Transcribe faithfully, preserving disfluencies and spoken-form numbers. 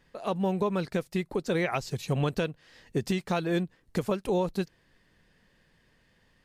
ኣብ መንጎ መልከፍቲ ቁጽሪ ዓሰርተ ሸሞንተ እቲ ካልእን ክፈልጥዎ